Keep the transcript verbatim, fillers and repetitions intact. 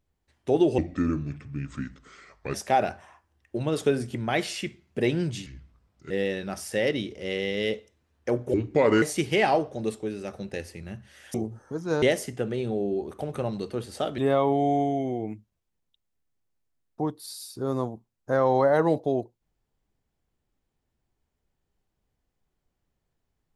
Todo o O roteiro é muito bem feito. Mas, Mas, cara, uma das coisas que mais te prende é, na série é, é o como parece parece real quando as coisas acontecem, né? Pois é. Jesse também, o. Como que é o nome do ator, você sabe? Ele é o. Putz, eu não. É o Aaron Paul.